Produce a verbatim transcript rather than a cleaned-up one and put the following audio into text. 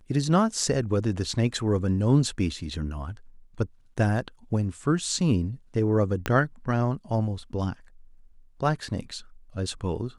It is not said whether the snakes were of a known species or not, but that, when first seen, they were of a dark brown, almost black. Black snakes, I suppose.